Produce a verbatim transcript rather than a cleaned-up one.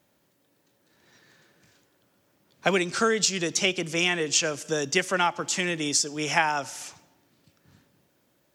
I would encourage you to take advantage of the different opportunities that we have